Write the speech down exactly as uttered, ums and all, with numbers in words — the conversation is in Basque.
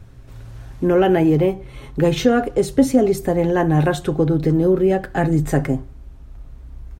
Nola nahi ere, gaixoak espezialistaren lana erraztuko duten neurriak har ditzake.